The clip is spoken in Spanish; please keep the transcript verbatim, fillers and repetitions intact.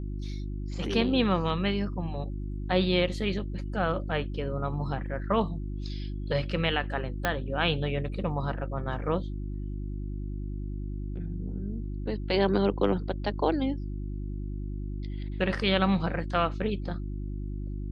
Es que mi Sí. mamá me dijo como, ayer se hizo pescado, ahí quedó una mojarra roja. Entonces que me la calentara. Y yo, ay, no, yo no quiero mojarra con arroz. Mm, Pues pega mejor con los patacones. Pero es que ya la mojarra estaba frita.